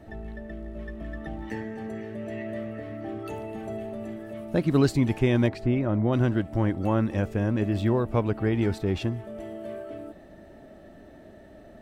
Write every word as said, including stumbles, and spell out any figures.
Thank you for listening to K M X T on one hundred point one F M. It is your public radio station.